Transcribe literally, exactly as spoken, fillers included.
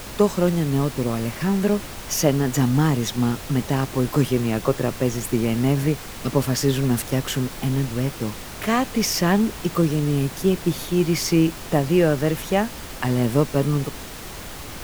οκτώ χρόνια νεότερο Αλεχάνδρο, σε ένα τζαμάρισμα μετά από οικογενειακό τραπέζι στη Γενέβη, αποφασίζουν να φτιάξουν ένα ντουέτο. Κάτι σαν οικογενειακή επιχείρηση τα δύο αδέρφια, αλλά εδώ παίρνουν το